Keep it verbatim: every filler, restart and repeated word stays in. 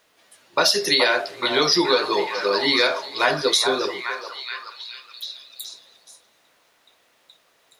Va ser triat millor jugador de la lliga l'any del seu debut.